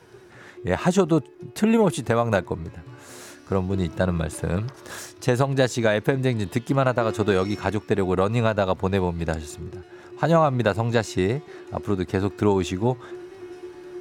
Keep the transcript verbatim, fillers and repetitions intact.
예, 하셔도 틀림없이 대박 날 겁니다. 그런 분이 있다는 말씀. 재성자 씨가 에프엠 댕진 듣기만 하다가 저도 여기 가족 되려고 러닝하다가 보내봅니다 하셨습니다. 환영합니다, 성자 씨. 앞으로도 계속 들어오시고